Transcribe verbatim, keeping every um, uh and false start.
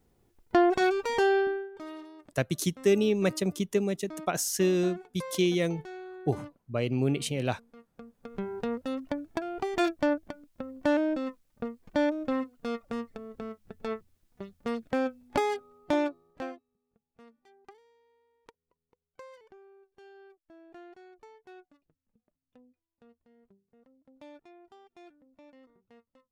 Tapi kita ni macam kita macam terpaksa fikir yang oh, Bayern Munich ni lah